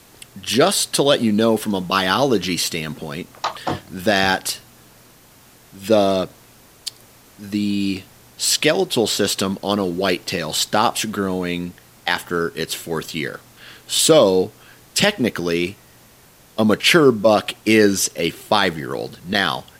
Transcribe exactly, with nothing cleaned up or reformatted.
just to let you know from a biology standpoint that the the skeletal system on a whitetail stops growing after its fourth year. So technically, a mature buck is a five-year-old. Now,